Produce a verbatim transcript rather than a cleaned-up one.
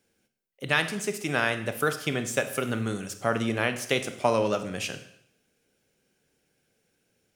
In nineteen sixty-nine, the first humans set foot on the moon as part of the United States Apollo eleven mission.